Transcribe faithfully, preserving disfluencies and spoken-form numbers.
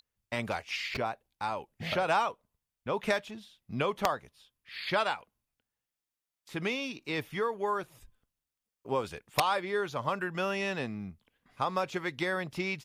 and got shut out. Right. Shut out. No catches, no targets. Shut out. To me, if you're worth, what was it, five years, one hundred million dollars, and how much of it guaranteed?